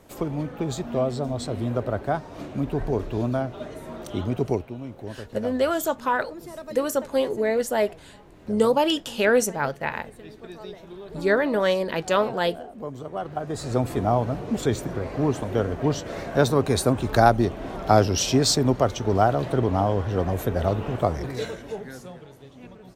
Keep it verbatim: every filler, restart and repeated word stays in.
Foi muito exitosa a nossa vinda para cá, muito oportuna e muito oportuno o encontro aqui. But then there was a part, there was a point where it was like, nobody cares about that. You're annoying, I don't like. Vamos aguardar a decisão final, né? Não sei se tem recurso, não tem recurso. Essa é uma questão que cabe à Justiça e, no particular, ao Tribunal Regional Federal de Porto Alegre.